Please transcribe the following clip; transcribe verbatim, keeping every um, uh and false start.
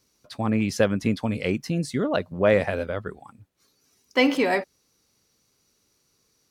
twenty seventeen, twenty eighteen. So you're like way ahead of everyone. Thank you. I